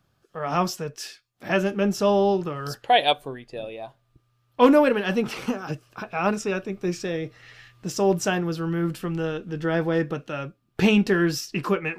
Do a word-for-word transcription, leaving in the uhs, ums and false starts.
or a house that hasn't been sold, or it's probably up for retail. Yeah. Oh no! Wait a minute. I think I, I, honestly, I think they say the sold sign was removed from the, the driveway, but the painter's equipment